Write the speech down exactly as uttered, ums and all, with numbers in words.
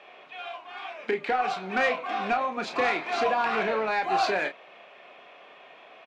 Because make no mistake, sit down and hear what I have to say.